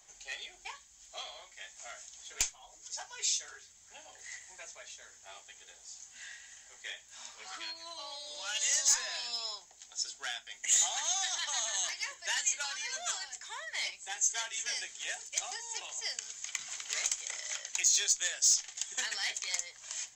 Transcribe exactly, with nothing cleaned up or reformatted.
Can you? Yeah. Oh, okay. All right. Should we call him? Is that my shirt? No. I think that's my shirt. I don't think it is. Okay. What have we got here? What is it? This is wrapping. Oh! I know, but that's not even the... It's comics. That's not even the gift? It's the Simpsons. Wicked. It's just this. I like it.